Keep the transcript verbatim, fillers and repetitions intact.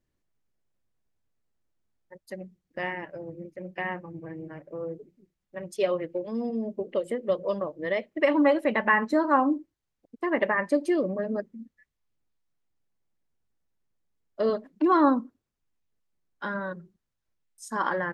Năm trăm k. Ừ, năm trăm k vòng vần là ừ, năm triệu thì cũng cũng tổ chức được ôn ổn rồi đấy. Thế vậy hôm nay có phải đặt bàn trước không? Chắc phải đặt bàn trước chứ mới mà. Ừ nhưng mà à, sợ là